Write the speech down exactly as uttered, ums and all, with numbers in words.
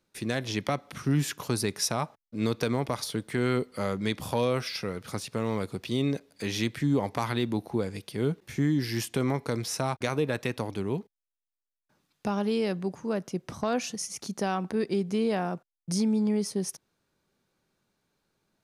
Au final, j'ai pas plus creusé que ça, notamment parce que euh, mes proches, euh, principalement ma copine, j'ai pu en parler beaucoup avec eux, puis justement comme ça, garder la tête hors de l'eau. Parler beaucoup à tes proches, c'est ce qui t'a un peu aidé à diminuer ce stress?